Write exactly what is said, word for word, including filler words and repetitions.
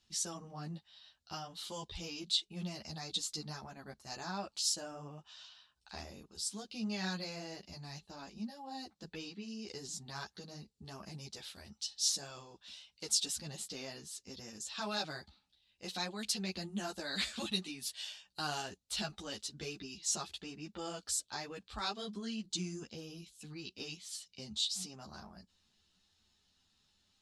sewn one um, full page unit, and I just did not want to rip that out. So I was looking at it and I thought, you know what, the baby is not going to know any different. So it's just going to stay as it is. However, if I were to make another one of these uh, template baby, soft baby books, I would probably do a three eighths inch seam allowance.